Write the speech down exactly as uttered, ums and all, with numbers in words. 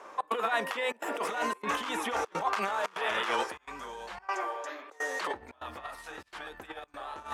Reim King, doch landest im Kies wie auf dem Hockenheim. Hey, yo, Ingo, guck mal, was ich mit dir mach.